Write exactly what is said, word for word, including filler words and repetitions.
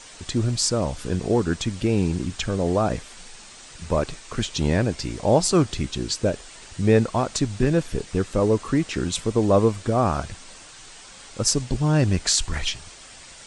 to himself in order to gain eternal life. But Christianity also teaches that men ought to benefit their fellow creatures for the love of God. A sublime expression.